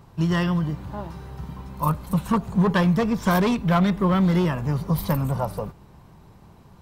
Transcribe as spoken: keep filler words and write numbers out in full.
ले जाएगा मुझे। हाँ। और उस वक्त वो टाइम था कि सारे ड्रामे प्रोग्राम मेरे ही आ रहे थे उस, उस चैनल पे खासतौर।